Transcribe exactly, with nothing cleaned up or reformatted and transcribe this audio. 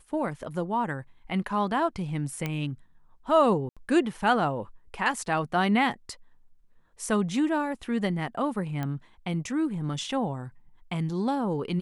forth of the water, and called out to him, saying, Ho, good fellow, cast out thy net. So Judar threw the net over him, and drew him ashore. And lo, an